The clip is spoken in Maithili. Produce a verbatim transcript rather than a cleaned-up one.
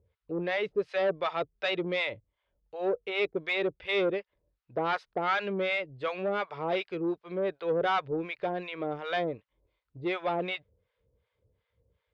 उन्नैस सए बहत्तरिमे ओ एक बेर फेर दास्तानमे जौआँ भाइक रूपमे दोहरा भूमिका निमाहलनि, जे वाणिज्य